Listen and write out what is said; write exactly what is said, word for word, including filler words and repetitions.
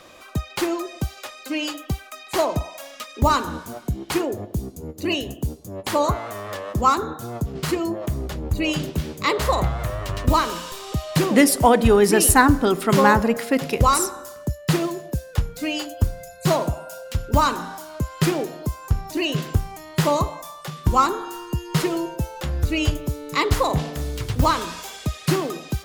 two, three, four. One, two, three, four. One, two, three, and four. One, two. This audio is three, a sample from four. Maverick Fit Kits. One, two, three, four. One, two, three, four. One, two, three, and four. One.